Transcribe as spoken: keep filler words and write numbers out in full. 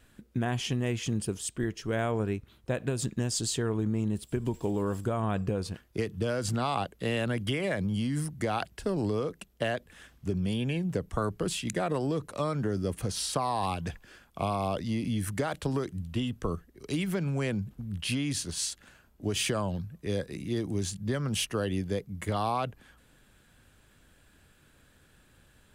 machinations of spirituality, that doesn't necessarily mean it's biblical or of God, does it? It does not. And again, you've got to look at the meaning, the purpose. You got to look under the facade. Uh, you, you've got to look deeper. Even when Jesus was shown, it, it was demonstrated that God